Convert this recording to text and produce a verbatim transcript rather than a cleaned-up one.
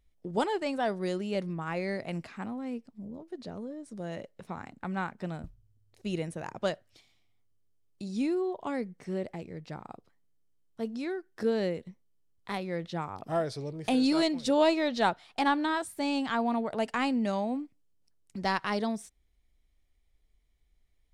one of the things I really admire and kind of like I'm a little bit jealous, but fine, I'm not gonna feed into that, but you are good at your job. Like, you're good at your job. All right, so let me finish and you enjoy point. your job. And I'm not saying I want to work, like, I know that I don't